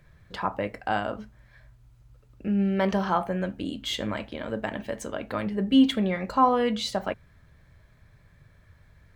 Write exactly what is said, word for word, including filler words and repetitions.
topic of mental health and the beach and, like, you know, the benefits of, like, going to the beach when you're in college, stuff like